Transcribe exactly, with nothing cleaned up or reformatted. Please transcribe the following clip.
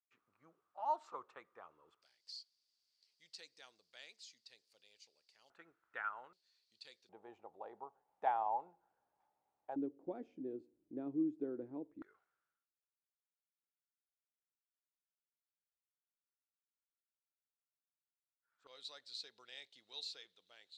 you also take down those banks. You take down the banks, you take financial accounting down, you take the Division of Labor down, and the question is, now who's there to help you? So I always like to say Bernanke will save the banks.